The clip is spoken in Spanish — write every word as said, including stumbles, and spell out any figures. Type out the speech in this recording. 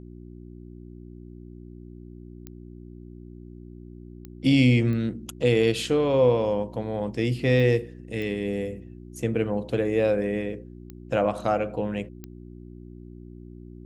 Y mm, eh, yo, como te dije, eh, siempre me gustó la idea de trabajar con un equipo